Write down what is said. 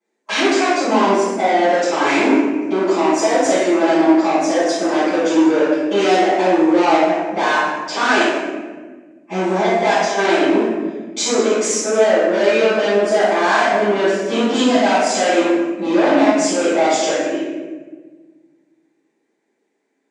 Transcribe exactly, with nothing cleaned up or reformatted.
I talk to moms all the time in consults. I do one-on-one consults for my coaching group, and I love that time. I love that time to explore where your bones are at when you're thinking about starting your next weight loss journey.